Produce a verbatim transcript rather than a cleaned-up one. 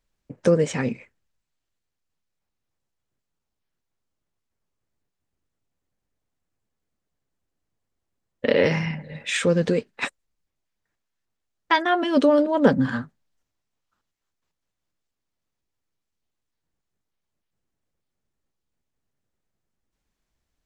都在下雨。呃，说的对，但它没有多伦多冷啊。